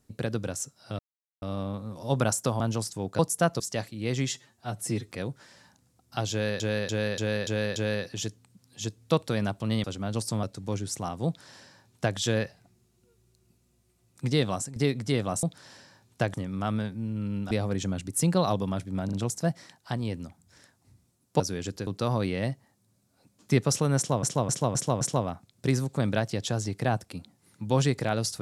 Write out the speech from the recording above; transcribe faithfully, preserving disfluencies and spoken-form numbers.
predobraz, uh, obraz toho manželstva ukazuje. Podstatou vzťah Ježiš a cirkev a že, že, že, že, že, že, že, že toto je naplnenie, že manželstvo má tú Božiu slávu. Takže kde je vlastne? Kde, kde je vlastne? Tak ne, máme, ja hovorí, že máš byť single alebo máš byť v manželstve, ani jedno. Pokazuje, že to toho je tie posledné slova, slova, slova, slova, slova. Prizvukujem, bratia, čas je krátky. Božie kráľovstvo